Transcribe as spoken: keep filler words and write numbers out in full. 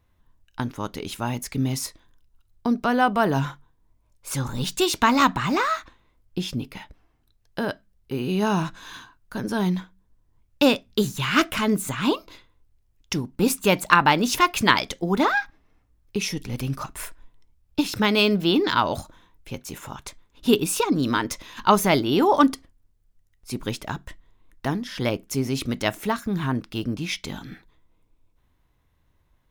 antworte ich wahrheitsgemäß. »Und Balla Balla.« »So richtig Balla Balla?« Ich nicke. Äh, ja, kann sein.« Äh, ja, kann sein? Du bist jetzt aber nicht verknallt, oder?« Ich schüttle den Kopf. »Ich meine, in wen auch?«, fährt sie fort. »Hier ist ja niemand, außer Leo und...« Sie bricht ab, dann schlägt sie sich mit der flachen Hand gegen die Stirn.